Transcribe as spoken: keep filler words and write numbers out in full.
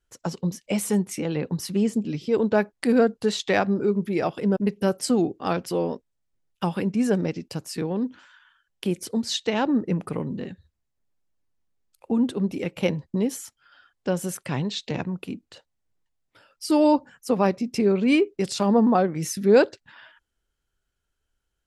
Also ums Essenzielle, ums Wesentliche. Und da gehört das Sterben irgendwie auch immer mit dazu. Also auch in dieser Meditation geht es ums Sterben im Grunde. Und um die Erkenntnis, dass es kein Sterben gibt. So, soweit die Theorie. Jetzt schauen wir mal, wie es wird.